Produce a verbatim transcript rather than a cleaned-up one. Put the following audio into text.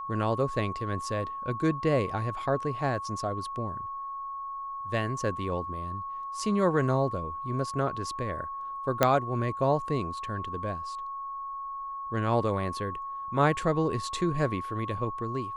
Rinaldo thanked him and said, "A good day I have hardly had since I was born." Then said the old man, "Signor Rinaldo, you must not despair, for God will make all things turn to the best." Rinaldo answered, "My trouble is too heavy for me to hope relief.